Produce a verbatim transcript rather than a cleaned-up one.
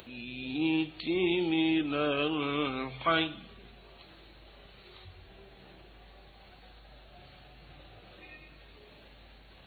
من الحي